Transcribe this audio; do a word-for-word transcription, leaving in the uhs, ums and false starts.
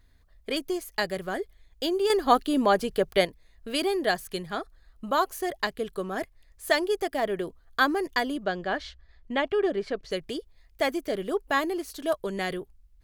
Riteish Agarwal, Indian hockey మాజీ captain Viren Rasquinha, boxer Akhil Kumar, సంగీతకారుడు Aman Ali Bangash, నటుడు రిషబ్ శెట్టి తదితరులు ప్యానలిస్టుల్లో ఉన్నారు.